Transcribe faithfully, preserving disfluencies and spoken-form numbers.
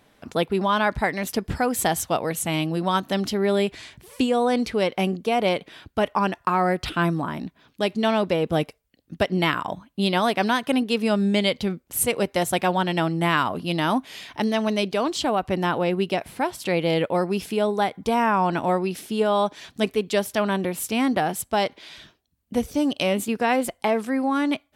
Like, we want our partners to process what we're saying. We want them to really feel into it and get it, but on our timeline. Like, no, no, babe, like, but now, you know, like, I'm not going to give you a minute to sit with this. Like, I want to know now, you know? And then when they don't show up in that way, we get frustrated, or we feel let down, or we feel like they just don't understand us. But the thing is, you guys, everyone